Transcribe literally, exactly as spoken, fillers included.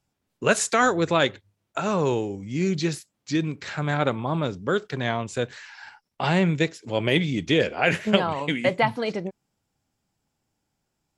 let's start with like, oh, you just didn't come out of mama's birth canal and said, I'm Vixen. Well, maybe you did. I don't know. No, maybe. It definitely didn't.